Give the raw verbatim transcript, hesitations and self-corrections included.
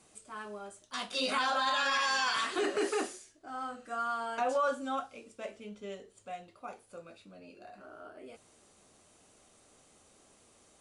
This time was Akihabara! Oh god. I was not expecting to spend quite so much money there. Uh, yeah.